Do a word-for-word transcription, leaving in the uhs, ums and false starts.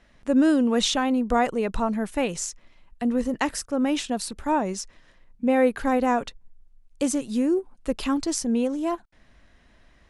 The moon was shining brightly upon her face, and with an exclamation of surprise, Mary cried out, "Is it you, the Countess Amelia?"